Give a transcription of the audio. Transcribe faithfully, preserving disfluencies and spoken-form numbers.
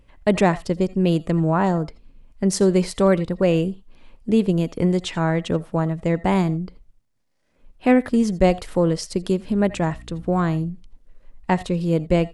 A draught of it made them wild, and so they stored it away, leaving it in the charge of one of their band. Heracles begged Pholus to give him a draught of wine. After he had begged